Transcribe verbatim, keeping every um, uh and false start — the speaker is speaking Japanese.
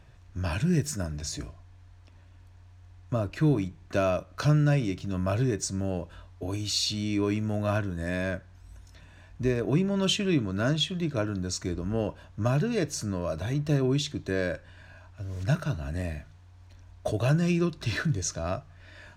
マルエツなんですよ。まあ今日行った関内駅のマルエツも美味しいお芋があるね。でお芋の種類も何種類かあるんですけれども、マルエツのはだいたい美味しくて、あの中がね黄金色っていうんですか、